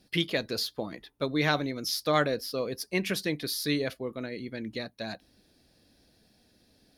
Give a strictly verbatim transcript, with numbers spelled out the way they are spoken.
peak at this point, but we haven't even started. So it's interesting to see if we're going to even get that.